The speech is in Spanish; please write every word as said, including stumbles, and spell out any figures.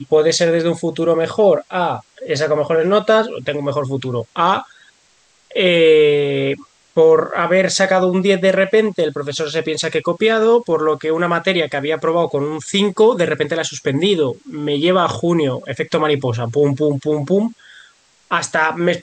puede ser desde un futuro mejor a he sacado mejores notas, tengo un mejor futuro, a eh, por haber sacado un diez de repente, el profesor se piensa que he copiado, por lo que una materia que había aprobado con un cinco, de repente la he suspendido. Me lleva a junio, efecto mariposa, pum, pum, pum, pum, hasta mes